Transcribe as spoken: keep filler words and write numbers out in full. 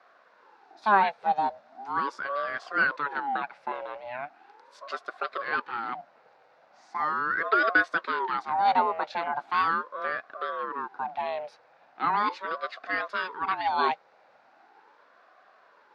Sorry for the voice, I mean, I swear I don't have a microphone on here. It's just a freaking iPad. So, I'm doing the best I can, guys. I really don't want my channel to fail. But I'm in here to record games. I'm really trying to get your content, whatever you like.